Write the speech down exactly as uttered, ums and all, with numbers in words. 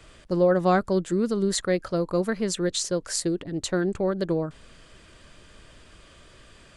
The Lord of Arkle drew the loose grey cloak over his rich silk suit and turned toward the door.